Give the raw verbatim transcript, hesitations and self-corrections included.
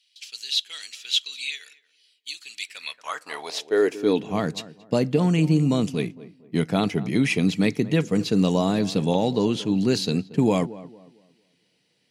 for this current fiscal year. You can become a partner with Spirit-Filled Hearts by donating monthly. Your contributions make a difference in the lives of all those who listen to our